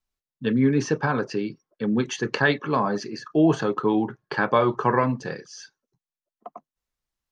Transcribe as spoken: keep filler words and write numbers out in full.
The municipality in which the cape lies is also called Cabo Corrientes.